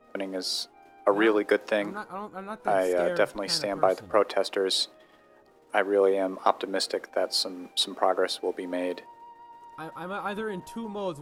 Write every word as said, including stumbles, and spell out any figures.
happening is a really good thing. I'm not, I don't, I'm not that I uh, definitely stand by the protesters. I really am optimistic that some, some progress will be made. I, I'm either in two modes.